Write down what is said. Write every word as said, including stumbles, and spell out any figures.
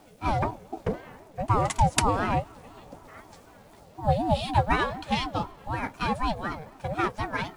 That's why we need a round table where everyone can have the right